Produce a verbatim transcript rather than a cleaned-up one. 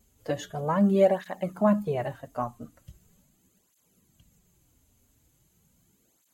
tusken langhierrige en koarthierrige katten.